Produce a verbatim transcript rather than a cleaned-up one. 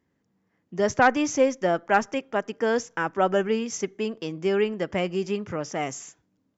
the study says the plastic particles are probably seeping in during the packaging process